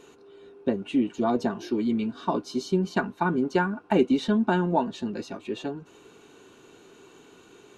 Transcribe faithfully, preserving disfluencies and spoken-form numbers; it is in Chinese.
本剧主要讲述一名好奇心像发明家爱迪生般旺盛的小学生